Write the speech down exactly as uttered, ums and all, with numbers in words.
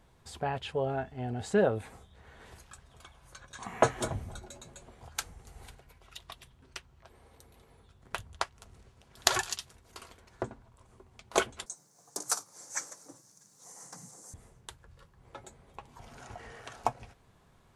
spatula and a sieve.